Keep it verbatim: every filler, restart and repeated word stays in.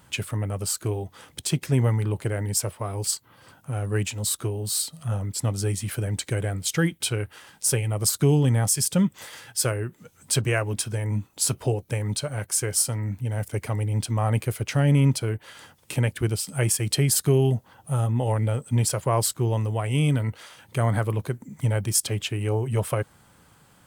from another school, particularly when we look at our New South Wales uh, regional schools. Um, it's not as easy for them to go down the street to see another school in our system. So to be able to then support them to access and, you know, if they're coming into Manuka for training, to connect with an A C T school um, or a New South Wales school on the way in and go and have a look at, you know, this teacher, your your focus.